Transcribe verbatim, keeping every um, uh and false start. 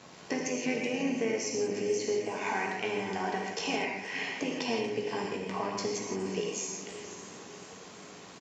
But if you're doing these movies with your heart and a lot of care, they can become important movies.